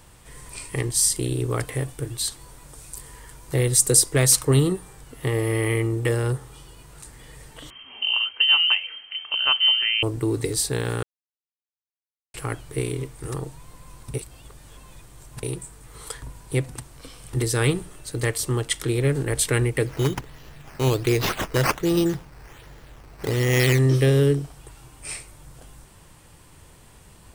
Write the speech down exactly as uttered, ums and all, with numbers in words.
and see what happens. There is the splash screen, and uh, I'll do this uh, start page now. Okay. Yep, design, so that's much clearer. Let's run it again. Oh, there's the screen, and uh,